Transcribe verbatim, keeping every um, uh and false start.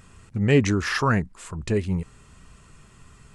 The major shrank from taking